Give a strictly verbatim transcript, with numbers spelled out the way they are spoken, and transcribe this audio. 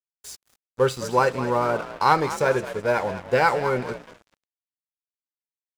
versus Lightning Rod. I'm excited for that one. That one